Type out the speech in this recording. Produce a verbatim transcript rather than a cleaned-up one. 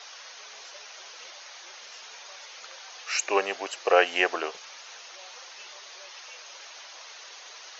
Что-нибудь про еблю.